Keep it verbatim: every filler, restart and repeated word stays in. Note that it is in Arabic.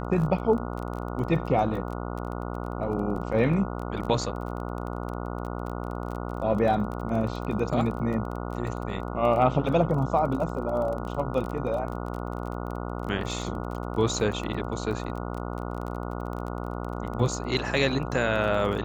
تذبحه وتبكي عليه، او فاهمني؟ بالبصل. طب يا عم ماشي كده صح؟ اتنين اتنين. الاثنين اه خلي بالك انا هصعب الاسئله، مش هفضل كده يعني. ماشي. بص يا سيدي بص يا سيدي بص ايه الحاجة اللي انت